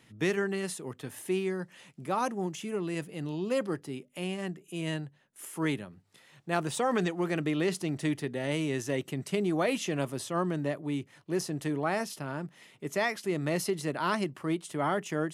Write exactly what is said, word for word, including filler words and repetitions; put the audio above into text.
bitterness or to fear. God wants you to live in liberty and in freedom. Now, the sermon that we're going to be listening to today is a continuation of a sermon that we listened to last time. It's actually a message that I had preached to our church